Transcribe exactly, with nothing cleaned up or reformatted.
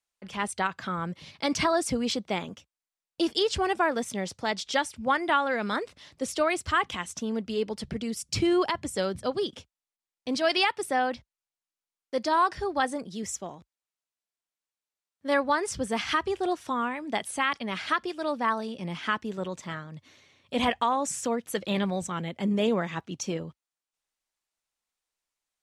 podcast dot com and tell us who we should thank. If each one of our listeners pledged just one dollar a month, the Stories podcast team would be able to produce two episodes a week. Enjoy the episode! The Dog Who Wasn't Useful. There once was a happy little farm that sat in a happy little valley in a happy little town. It had all sorts of animals on it, and they were happy too.